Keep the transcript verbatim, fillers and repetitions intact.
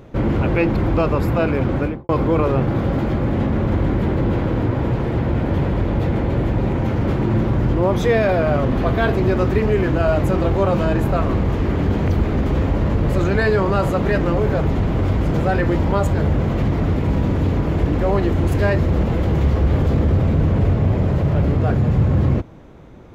Опять куда-то встали далеко от города. Ну вообще по карте где-то три мили до центра города Орестана. К сожалению, у нас запрет на выход. Сказали быть в масках, никого не впускать. Так, вот так.